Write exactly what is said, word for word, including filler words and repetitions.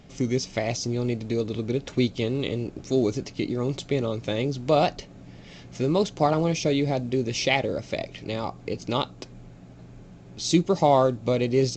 through this fast, and you'll need to do a little bit of tweaking and fool with it to get your own spin on things, but for the most part I want to show you how to do the shatter effect. Now, it's not super hard, but it is